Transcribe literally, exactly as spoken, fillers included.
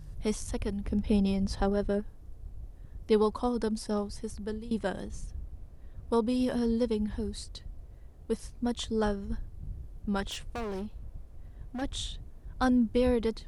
his second companions, however, they will call themselves his believers, will be a living host, with much love, much folly, much unbearded